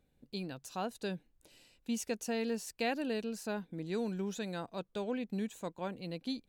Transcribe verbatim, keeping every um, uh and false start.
enogtredivte Vi skal tale skattelettelser, millionlussinger og dårligt nyt for grøn energi,